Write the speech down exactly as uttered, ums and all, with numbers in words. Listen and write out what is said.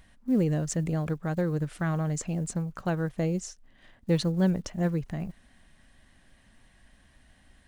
"Really, though," said the elder brother, with a frown on his handsome, clever face, "there's a limit to everything."